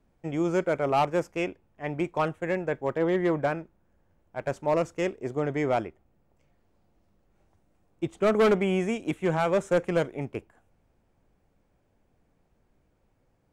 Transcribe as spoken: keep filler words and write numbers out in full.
use it at a larger scale and be confident that whatever we have done at a smaller scale is going to be valid. It is not going to be easy if you have a circular intake.